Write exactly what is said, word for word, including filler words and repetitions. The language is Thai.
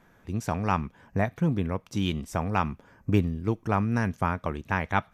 ถึงสองลำและเครื่องบินรบจีนสองลำบินลุกล้ำน่านฟ้าเกาหลีใต้ครับ